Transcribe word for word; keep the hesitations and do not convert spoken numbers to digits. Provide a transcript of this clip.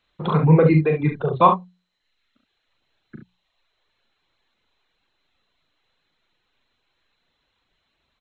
كانت مهمه جدا جدا، صح؟